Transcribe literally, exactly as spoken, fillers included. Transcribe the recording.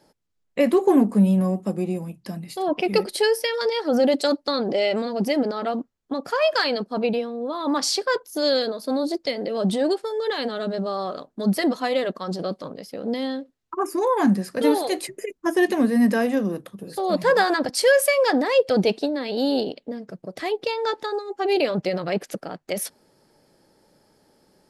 え、どこの国のパビリオン行ったんでしたそう、結局っけ？抽選はね、外れちゃったんで、もうなんか全部並ぶ、まあ、海外のパビリオンは、まあ、しがつのその時点ではじゅうごふんぐらい並べば、もう全部入れる感じだったんですよね。あ、そうなんですか。じゃあ、そしてそう抽選外れても全然大丈夫ってことですかそう、たね？だなんか抽選がないとできない、なんかこう体験型のパビリオンっていうのがいくつかあって、そ